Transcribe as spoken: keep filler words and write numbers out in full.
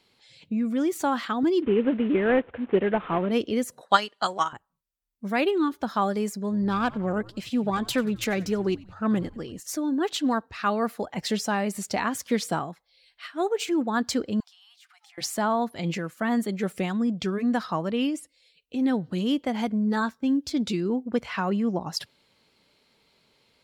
You really saw how many days of the year is considered a holiday. It is quite a lot. Writing off the holidays will not work if you want to reach your ideal weight permanently. So a much more powerful exercise is to ask yourself, how would you want to engage with yourself and your friends and your family during the holidays in a way that had nothing to do with how you lost weight?